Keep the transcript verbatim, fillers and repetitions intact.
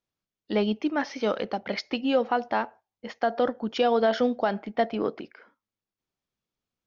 Legitimazio eta prestigio falta ez dator gutxiagotasun kuantitatibotik.